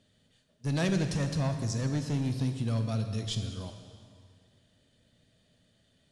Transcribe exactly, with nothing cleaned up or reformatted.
The name of the TED Talk is Everything You Think You Know About Addiction is Wrong.